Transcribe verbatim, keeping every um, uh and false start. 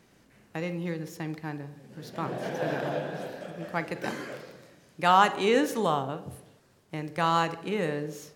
I didn't hear the same kind of response to that. I didn't quite get that. God is love, and God is